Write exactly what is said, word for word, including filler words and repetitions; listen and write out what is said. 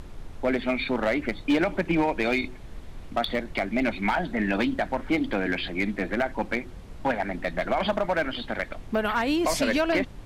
cuáles son sus raíces. Y el objetivo de hoy va a ser que al menos más del noventa por ciento de los oyentes de la COPE puedan entender. Vamos a proponernos este reto. Bueno, ahí si yo lo